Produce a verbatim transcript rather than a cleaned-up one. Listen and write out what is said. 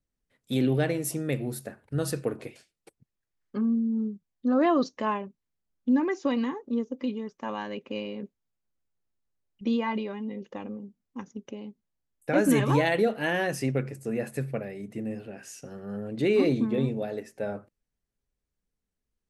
Y el lugar en sí me gusta, no sé por qué. Mm, lo voy a buscar. No me suena, y eso que yo estaba de que diario en el Carmen. Así que, ¿es ¿Estabas de nuevo? diario? Ah, sí, porque estudiaste por ahí, tienes razón. Yo, i- yo Ujú. igual estaba.